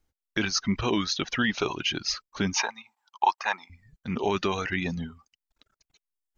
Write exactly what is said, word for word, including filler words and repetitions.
It is composed of three villages: Clinceni, Olteni and Odoarianu.